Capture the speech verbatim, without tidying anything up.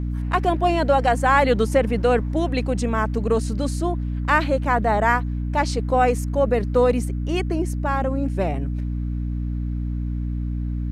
A campanha do agasalho do servidor público de Mato Grosso do Sul arrecadará cachecóis, cobertores, itens para o inverno.